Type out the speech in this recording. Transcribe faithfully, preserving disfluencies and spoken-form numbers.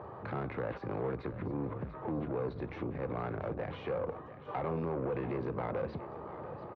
contracts in order to prove who was the true headliner of that show. I don't know what it is about us,